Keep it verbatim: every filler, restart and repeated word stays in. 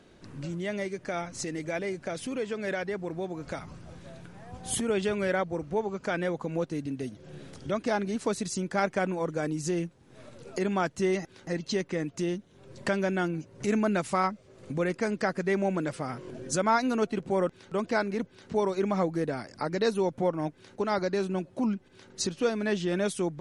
Guinéen ga ka Sénégalais ga ka su région ga de borbo ga ka su région ga borbo ga ka ne ko mota din dai donc an gi fo sir sin kar kan organiser irmate herke kente kanganan irma nafa bore kan kaka dai mo nafa zama ingano tir poro donc an gir poro irma hawgeda agade zo porno kuna agade non kul surtout emene jeunesse